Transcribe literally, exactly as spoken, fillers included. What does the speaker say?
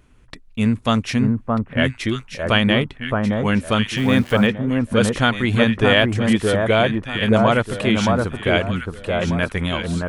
In function, actu, finite, or in function infinite, must comprehend the attributes of God and the modifications of God, and nothing else.